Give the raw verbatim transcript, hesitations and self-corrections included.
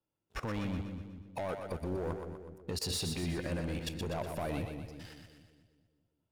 supreme art of war is to subdue your enemies without fighting.